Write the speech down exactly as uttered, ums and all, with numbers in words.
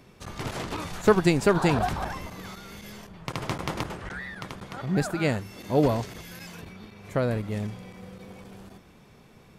Serpentine, serpentine. I missed again. Oh well. Try that again.